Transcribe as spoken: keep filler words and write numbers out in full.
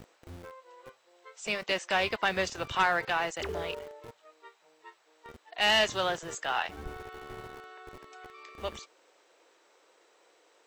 Same with this guy. You can find most of the pirate guys at night. As well as this guy. Whoops.